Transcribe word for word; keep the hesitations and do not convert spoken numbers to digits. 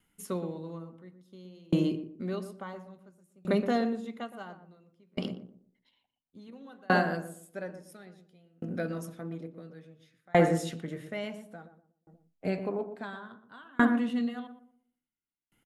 Sou, Luan, porque meus pais vão fazer cinquenta anos de casado no ano que vem. E uma das tradições de quem, da nossa família, quando a gente faz esse tipo de festa, é colocar a árvore genealógica.